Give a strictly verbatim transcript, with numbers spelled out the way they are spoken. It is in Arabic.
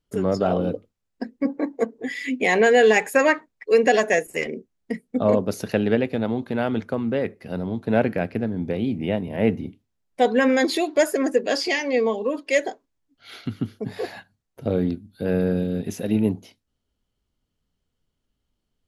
ان النهارده على شاء الله. الغدا. يعني انا اللي هكسبك وانت اللي هتعزمني. اه بس خلي بالك، انا ممكن اعمل كومباك، انا ممكن ارجع كده من بعيد يعني عادي. طب لما نشوف، بس ما تبقاش يعني مغرور كده. طيب، آه اسأليني انت.